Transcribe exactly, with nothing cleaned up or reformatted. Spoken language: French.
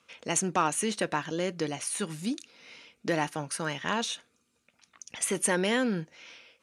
La semaine passée, je te parlais de la survie de la fonction R H. Cette semaine,